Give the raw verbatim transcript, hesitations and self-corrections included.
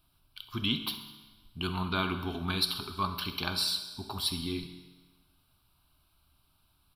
Vous dites ? demanda le bourgmestre van Tricasse au conseiller.